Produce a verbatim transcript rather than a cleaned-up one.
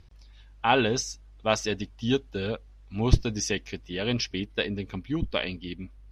Alles, was er diktierte, musste die Sekretärin später in den Computer eingeben.